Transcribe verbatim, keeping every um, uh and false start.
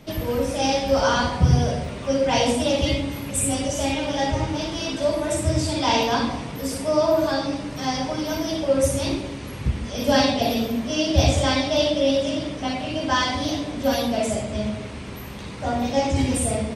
तो सर तो आप कोई प्राइस दे रहे इसमें, तो सर ने बोला था हमें कि जो फर्स्ट पोजीशन लाएगा उसको हम कोई ना कोई कोर्स में ज्वाइन करें, क्योंकि टेस्लानी का एक रेंज मैट्रिक के बाद ही ज्वाइन कर सकते हैं। तो हमने कहा ठीक है सर।